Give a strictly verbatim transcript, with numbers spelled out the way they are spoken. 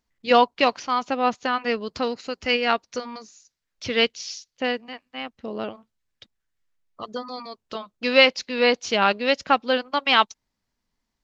Yok yok, San Sebastian değil, bu tavuk soteyi yaptığımız kireçte ne, ne yapıyorlar onu? Adını unuttum. Güveç güveç ya. Güveç kaplarında mı yaptın?